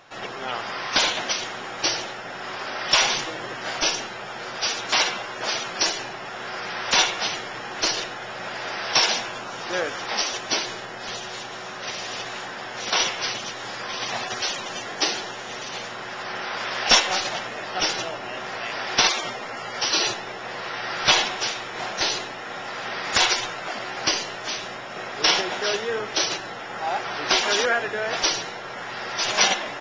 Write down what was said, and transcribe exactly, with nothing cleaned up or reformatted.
Good. We can show you. Huh? We can show you how to do it.